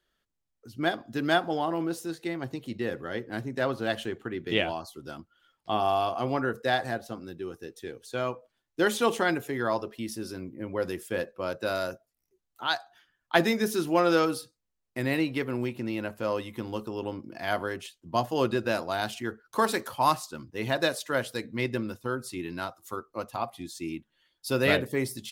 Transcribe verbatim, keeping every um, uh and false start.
Was Matt, did Matt Milano miss this game? I think he did, right? And I think that was actually a pretty big yeah. loss for them. Uh, I wonder if that had something to do with it too. So they're still trying to figure all the pieces and, and where they fit. But uh, I, I think this is one of those. In any given week in the N F L, you can look a little average. Buffalo did that last year. Of course, it cost them. They had that stretch that made them the third seed and not the first, uh, top two seed. So they right. had to face the